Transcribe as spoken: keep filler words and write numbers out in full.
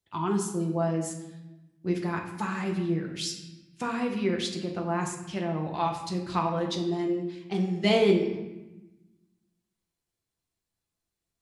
honestly was, we've got five years, five years to get the last kiddo off to college, and then, and then